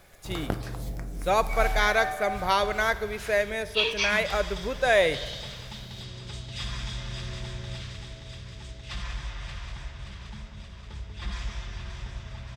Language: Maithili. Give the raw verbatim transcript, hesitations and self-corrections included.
छी। सब प्रकारक संभावनाक विषय में सोचनाइ अद्भुत अछि।